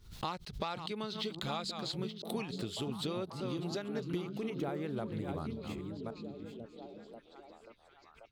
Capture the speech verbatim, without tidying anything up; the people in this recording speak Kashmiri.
ات پارکہِ منٛز چھِ خاص قٕسمٕچ کُلۍ تہٕ زُو زٲژ یِم زن نہٕ بیٚیہِ کُنہِ جایہِ لبنہٕ یِوان چھِ۔